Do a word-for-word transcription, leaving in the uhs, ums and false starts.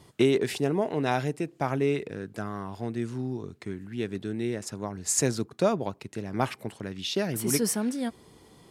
Et finalement, on a arrêté de parler d'un rendez-vous que lui avait donné, à savoir le seize octobre, qui était la marche contre la vie chère. Il C'est voulait... ce samedi, hein.